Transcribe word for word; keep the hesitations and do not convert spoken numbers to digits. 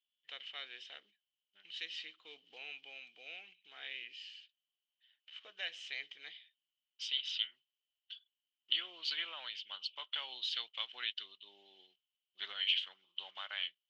tentado fazer, sabe? Uhum. Não sei se ficou bom, bom, bom, mas ficou decente, né? Sim, sim. E os vilões, mano? Qual que é o seu favorito do vilões de filme do Homem-Aranha?